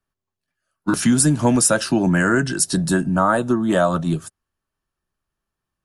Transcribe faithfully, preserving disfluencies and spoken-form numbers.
Refusing homosexual marriage is to deny the reality of things.